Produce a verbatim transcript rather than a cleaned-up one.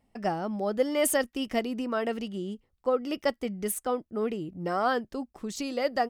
ಆಗ ಮೊದಲ್ನೇ ಸರ್ತಿ ಖರೀದಿ ಮಾಡವ್ರಿಗಿ ಕೊಡ್ಲಿಕತ್ತಿದ್ ಡಿಸ್ಕೌಂಟ್ ನೋಡಿ ನಾ ಅಂತೂ ಖುಷಿಲೇ ದಂಗಾದೆ.